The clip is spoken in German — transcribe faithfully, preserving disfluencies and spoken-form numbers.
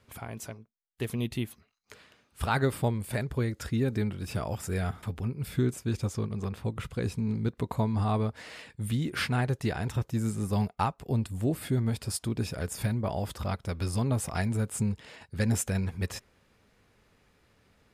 Vereinsheim, definitiv. Frage vom Fanprojekt Trier, dem du dich ja auch sehr verbunden fühlst, wie ich das so in unseren Vorgesprächen mitbekommen habe. Wie schneidet die Eintracht diese Saison ab und wofür möchtest du dich als Fanbeauftragter besonders einsetzen, wenn es denn mit